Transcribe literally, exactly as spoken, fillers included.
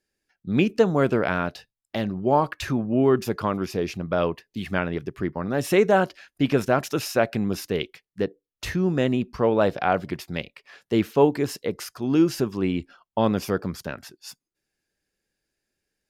meet them where they're at, and walk towards a conversation about the humanity of the preborn. And I say that because that's the second mistake that too many pro-life advocates make. They focus exclusively on the circumstances.